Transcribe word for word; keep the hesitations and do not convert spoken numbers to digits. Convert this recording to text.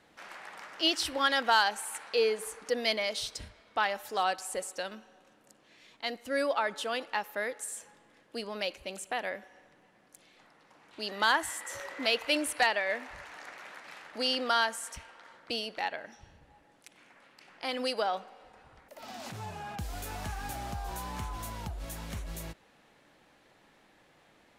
Each one of us is diminished by a flawed system, and through our joint efforts, we will make things better. We must make things better. We must be better. And we will.